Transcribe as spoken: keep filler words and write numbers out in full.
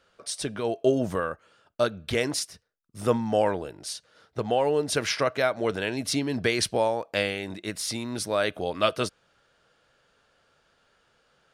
to go over against the Marlins. The Marlins have struck out more than any team in baseball, and it seems like, well, not does